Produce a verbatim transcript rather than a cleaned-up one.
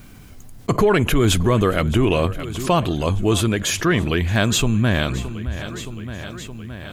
According to his brother Abdullah, Fadl was an extremely handsome man.